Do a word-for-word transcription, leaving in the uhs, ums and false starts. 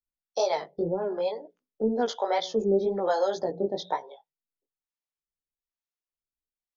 Era, igualment, un dels comerços més innovadors de tot Espanya.